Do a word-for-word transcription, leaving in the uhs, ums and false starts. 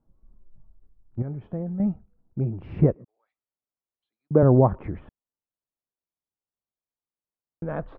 You understand me? Means shit. You better watch yourself. And that's